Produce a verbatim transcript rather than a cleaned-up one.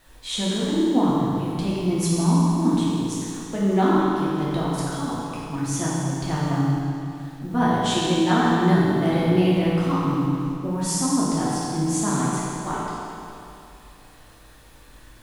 Sugar and water if taken in small quantities would not give the dogs colic, Marcella would tell them. But she did not know that it made their cotton or sawdust insides white.